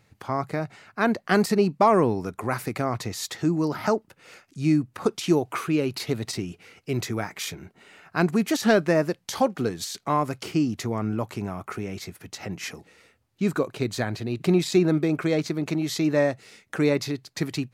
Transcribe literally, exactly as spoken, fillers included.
Parker, and Anthony Burrell, the graphic artist, who will help you put your creativity into action. And we've just heard there that toddlers are the key to unlocking our creative potential. You've got kids, Anthony. Can you see them being creative, and can you see their creativity